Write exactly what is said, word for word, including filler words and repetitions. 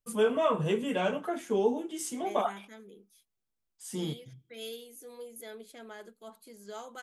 foi uma revirar o cachorro de cima a baixo. Exatamente. Sim, E fez um exame chamado cortisol